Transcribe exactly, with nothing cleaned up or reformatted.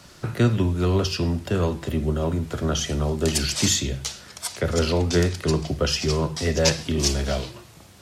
Que dugue l'assumpte al Tribunal Internacional de Justícia, que resolgué que l'ocupació era il·legal.